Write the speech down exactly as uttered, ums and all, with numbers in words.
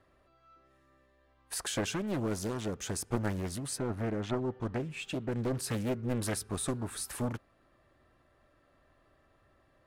Wskrzeszenie Łazarza przez Pana Jezusa wyrażało podejście będące jednym ze sposobów stwórczych